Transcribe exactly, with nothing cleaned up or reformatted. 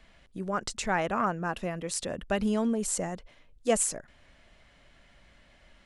You want to try it on, Matvei understood, but he only said, "Yes, sir."